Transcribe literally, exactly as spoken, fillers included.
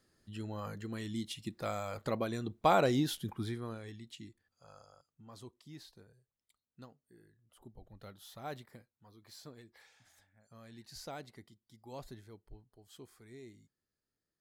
de uma, de uma elite que está trabalhando para isso, inclusive uma elite uh, masoquista, não, desculpa, ao contrário, sádica, masoquista, é uma elite sádica que, que gosta de ver o povo, o povo sofrer e